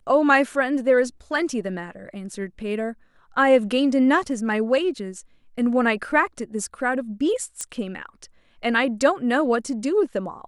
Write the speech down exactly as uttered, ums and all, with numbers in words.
"Oh, my friend, there is plenty the matter," answered Peter. "I have gained a nut as my wages, and when I cracked it this crowd of beasts came out, and I don't know what to do with them all."